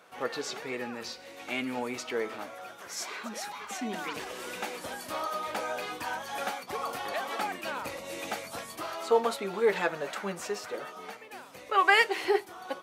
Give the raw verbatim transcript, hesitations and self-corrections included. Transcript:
participate in this annual Easter egg hunt. Sounds fascinating. So it must be weird having a twin sister. A little bit.